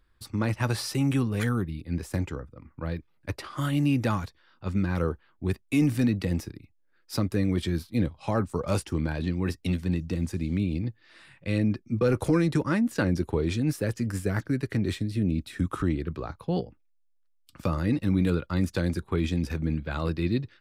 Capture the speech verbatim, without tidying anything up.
might have a singularity in the center of them, right? A tiny dot of matter with infinite density, something which is, you know, hard for us to imagine. What does infinite density mean? And, but according to Einstein's equations, that's exactly the conditions you need to create a black hole. Fine, and we know that Einstein's equations have been validated